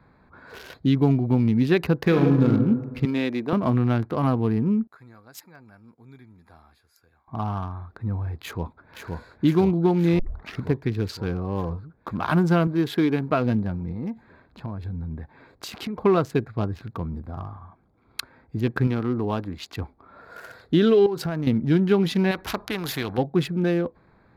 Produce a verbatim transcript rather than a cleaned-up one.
이공구공님, 이제 곁에 없는 비 내리던 어느 날 떠나버린 그녀가 생각나는 오늘입니다 하셨어요. 아, 그녀와의 추억. 추억. 이공구공님 주택되셨어요. 그 많은 사람들이 수요일엔 빨간 장미 청하셨는데 치킨 콜라 세트 받으실 겁니다. 이제 그녀를 놓아주시죠. 일오사님, 윤종신의 팥빙수요. 먹고 싶네요.